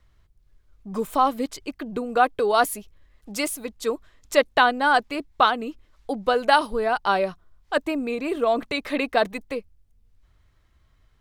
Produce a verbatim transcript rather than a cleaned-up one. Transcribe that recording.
ਗੁਫ਼ਾ ਵਿੱਚ ਇੱਕ ਡੂੰਘਾ ਟੋਆ ਸੀ ਜਿਸ ਵਿੱਚੋਂ ਚੱਟਾਨਾਂ ਅਤੇ ਪਾਣੀ ਉਬਲਦਾ ਹੋਇਆ ਆਇਆ ਅਤੇ ਮੇਰੇ ਰੋਂਗਟੇ ਖੜ੍ਹੇ ਕਰ ਦਿੱਤੇ।